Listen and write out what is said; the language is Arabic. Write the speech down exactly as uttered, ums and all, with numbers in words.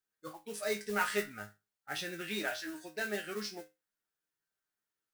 يحطوه في اي اجتماع خدمه عشان الغيره، عشان الخدام ما يغيروش